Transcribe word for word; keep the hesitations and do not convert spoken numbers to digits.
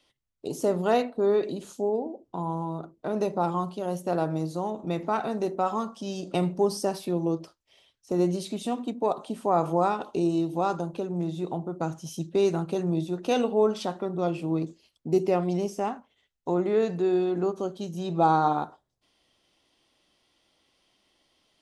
Et c'est vrai qu'il faut euh, un des parents qui reste à la maison, mais pas un des parents qui impose ça sur l'autre. C'est des discussions qu'il faut, qu'il faut avoir et voir dans quelle mesure on peut participer, dans quelle mesure, quel rôle chacun doit jouer. Déterminer ça au lieu de l'autre qui dit, bah,